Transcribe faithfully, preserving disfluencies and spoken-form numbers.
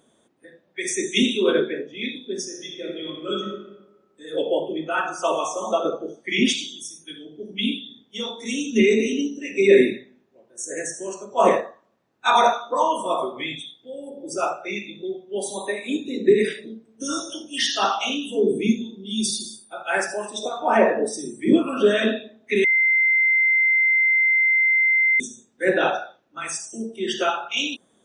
Percebi que eu era perdido, percebi que havia uma grande é, oportunidade de salvação dada por Cristo, que se entregou por mim, e eu criei nele e me entreguei a ele. Essa é a resposta correta. Agora, provavelmente, poucos atentem ou possam até entender o tanto que está envolvido nisso. A, a resposta está correta. Você viu o Evangelho, creu. Verdade. Mas o que está envolvido